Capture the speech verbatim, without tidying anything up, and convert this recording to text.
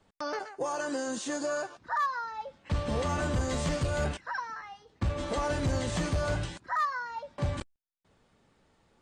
Watermelon sugar. Hi. Watermelon sugar. Hi. Watermelon sugar.